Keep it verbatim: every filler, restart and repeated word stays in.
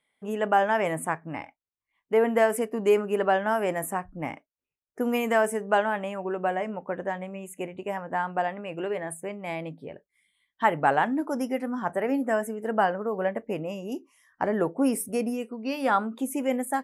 ගිහිල්ලා බලනවා වෙනසක් නැහැ. දෙවෙනි දවසෙත් උදේම ගිහිල්ලා බලනවා වෙනසක් නැහැ. තුන්වෙනි දවසෙත් බලනවා අනේ ඔයගොල්ලෝ බලයි මොකටද අනේ මේ ඉස්කෙරි ටික හැමදාම බලන්නේ මේගොල්ලෝ වෙනස් වෙන්නේ නැහනේ කියලා. හරි බලන්නකො දිගටම හතරවෙනි දවසේ විතර බලනකොට ඔයගලන්ට පෙනෙයි අර ලොකු ඉස්ගෙඩියෙකුගේ යම් කිසි වෙනසක්